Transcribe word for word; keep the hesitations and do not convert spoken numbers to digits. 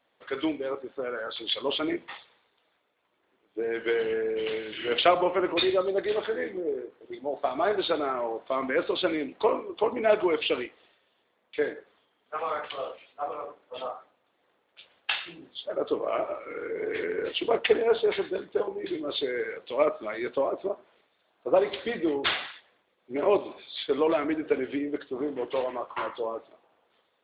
הקדום בארץ ישראל היה של שלוש שנים, ואפשר באופן עקרוני גם מנהגים אחרים, לגמור פעמיים בשנה או פעם בעשר שנים, כל מנהג הוא אפשרי. כן. למה רק למה? שאלה טובה. התשובה כנראה שיש הבדל תאומי במה שהתורה עצמה היא התורה עצמה. חז"ל הקפידו מאוד שלא להעמיד את הנביאים וכתובים באותו רמה כמו התורה עצמה.